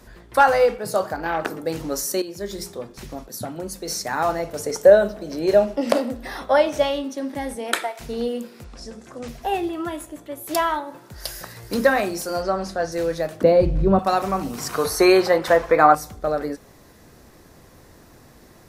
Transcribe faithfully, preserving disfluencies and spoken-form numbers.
Fala aí pessoal do canal, tudo bem com vocês? Hoje eu estou aqui com uma pessoa muito especial, né, que vocês tanto pediram. Oi gente, um prazer estar aqui junto com ele, mais que especial. Então é isso, nós vamos fazer hoje a tag Uma Palavra Uma Música, ou seja, a gente vai pegar umas palavrinhas